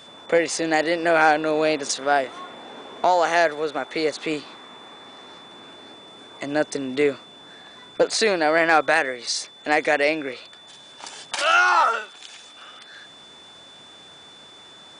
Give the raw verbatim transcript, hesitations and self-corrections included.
Pretty soon I didn't know how no way to survive. All I had was my P S P and nothing to do. But soon I ran out of batteries and I got angry.